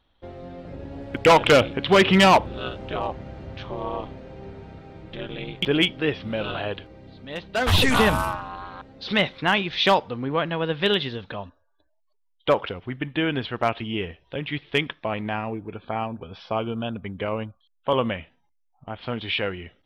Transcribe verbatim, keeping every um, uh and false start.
Doctor, it's waking up! The Doctor. Delete. Delete this, metalhead. Smith, don't shoot him! Smith, now you've shot them, we won't know where the villagers have gone. Doctor, we've been doing this for about a year. Don't you think by now we would have found where the Cybermen have been going? Follow me. I have something to show you.